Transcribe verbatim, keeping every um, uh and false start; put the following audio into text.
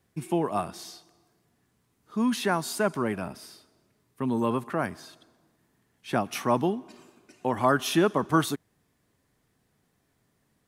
for us. Who shall separate us from the love of Christ? Shall trouble or hardship or persecution